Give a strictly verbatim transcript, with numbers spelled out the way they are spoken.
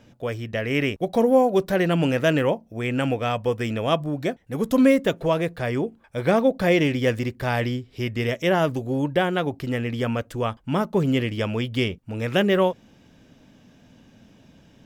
Kwa ihinda rĩrĩ gukorwo gutari na mũng'ethanĩro wĩna mũgambo thĩinĩ wa mbunge nĩ gũtũmĩte kwage kayũ ga gũkaĩrĩria thirikari hĩndĩ ĩrĩa ĩrathugunda na gũkinyanĩria matua ma kũhinyĩrĩria mũingĩ. Mũng'ethanĩro